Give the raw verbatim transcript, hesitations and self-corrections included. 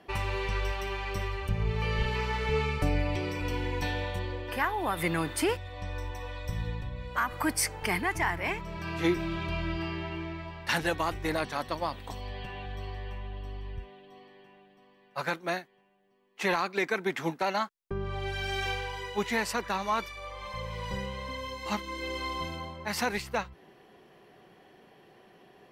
क्या हुआ विनोद जी? आप कुछ कहना चाह रहे हैं? जी, धन्यवाद देना चाहता हूं आपको। अगर मैं चिराग लेकर भी ढूंढता ना, मुझे ऐसा दामाद और ऐसा रिश्ता